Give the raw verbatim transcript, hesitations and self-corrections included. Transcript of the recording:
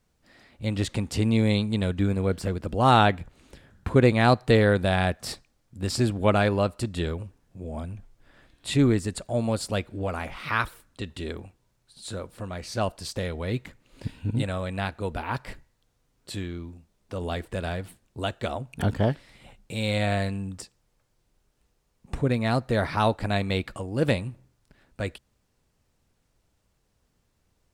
and just continuing, you know, doing the website with the blog, putting out there that this is what I love to do, one. Two is it's almost like what I have to do so for myself to stay awake, mm-hmm. you know, and not go back to the life that I've let go. Okay. And putting out there, how can I make a living by